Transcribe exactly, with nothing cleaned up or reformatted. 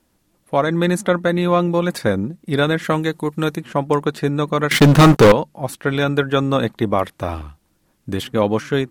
Foreign minister Penney Wang বলেছেন, ইরানের সঙ্গে কূটনৈতিক সম্পর্ক ছিন্ন করার সিদ্ধান্ত অস্ট্রেলিয়ানদের জন্য একটি বার্তা। দেশকে অবশ্যই